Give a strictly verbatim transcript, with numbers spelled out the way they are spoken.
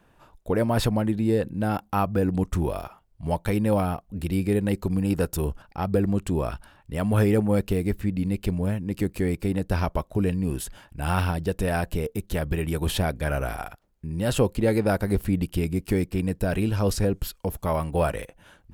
kũrĩa macemanirie na Abel Mutua. Mwaka-inĩ wa ngiri igĩrĩ na ikũmi na ithatũ, Abel Mutua nĩ amũheire mweke gĩbindi-inĩ kĩmwe nĩkĩo kĩoĩkaine ta Hapa Kule News, na haha njata yake ĩkĩambĩrĩria gũcangarara. Nĩ acokire agĩthaka gĩbindi kĩngĩ kĩoĩkaine ta Real House Helps of Kawangware.